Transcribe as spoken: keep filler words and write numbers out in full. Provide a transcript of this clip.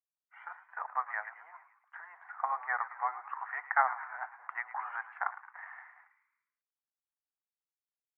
Wszyscy obawiali, czyli psychologia rozwoju człowieka w biegu życia.